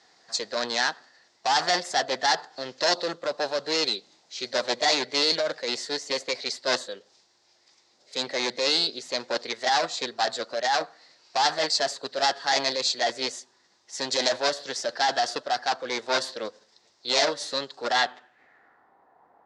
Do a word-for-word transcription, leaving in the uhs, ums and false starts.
Macedonia, Pavel s-a dedat în totul propovăduirii și dovedea iudeilor că Iisus este Hristosul. Fiindcă iudeii îi se împotriveau și îl bagiocoreau, Pavel și-a scuturat hainele și le-a zis: sângele vostru să cadă asupra capului vostru, eu sunt curat.